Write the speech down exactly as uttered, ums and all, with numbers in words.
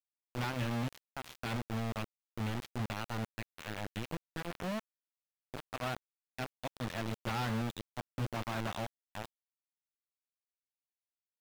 lange nicht verstanden, was die Menschen daran eigentlich erleben könnten. Aber ganz offen ehrlich sagen, ich habe mittlerweile auch